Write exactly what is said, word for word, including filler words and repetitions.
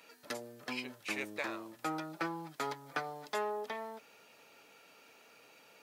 Shift, shift down.